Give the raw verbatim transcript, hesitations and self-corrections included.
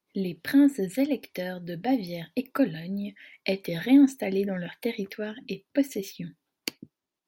Les princes-électeurs de Bavière et Cologne étaient réinstallés dans leurs territoires et possessions.